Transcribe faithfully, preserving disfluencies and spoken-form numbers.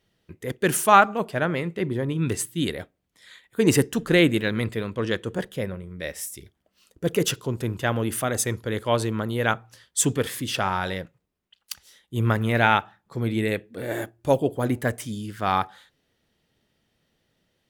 E per farlo chiaramente bisogna investire. Quindi se tu credi realmente in un progetto, perché non investi? Perché ci accontentiamo di fare sempre le cose in maniera superficiale, in maniera, come dire, eh, poco qualitativa?